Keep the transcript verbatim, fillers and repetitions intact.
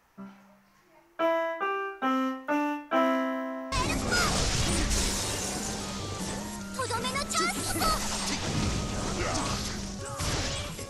とどめのチャンスこそ。